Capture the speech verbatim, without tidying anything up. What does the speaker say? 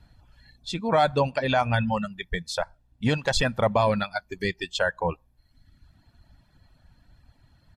siguradong kailangan mo ng depensa. Yun kasi ang trabaho ng activated charcoal.